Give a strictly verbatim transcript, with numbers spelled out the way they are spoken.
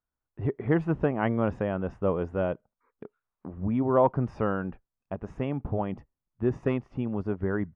here's the thing I'm going to say on this, though, is that we were all concerned at the same point. This Saints team was a very